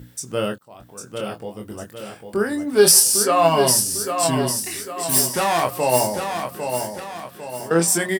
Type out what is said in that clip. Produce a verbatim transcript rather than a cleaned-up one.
It's the Clockwork the Chapel. They'll be like, the bring like, this song, song to Starfall. Starfall. We're singing